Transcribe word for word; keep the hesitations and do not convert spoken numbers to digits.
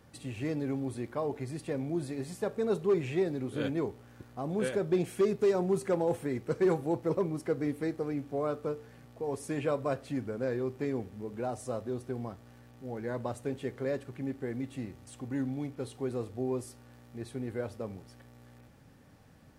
Este gênero musical, que existe, é música, existem apenas dois gêneros, é. Nil? A música é. bem feita e a música mal feita. Eu vou pela música bem feita, não importa qual seja a batida, né? Eu tenho, graças a Deus, tenho uma, um olhar bastante eclético que me permite descobrir muitas coisas boas nesse universo da música.